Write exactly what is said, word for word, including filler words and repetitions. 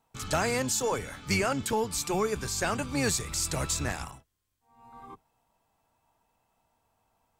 Diane Sawyer, the untold story of The Sound of Music starts now.